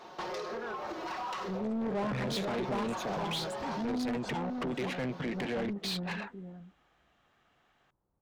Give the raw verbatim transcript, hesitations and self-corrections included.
It's five minutes after sent to two different preterites.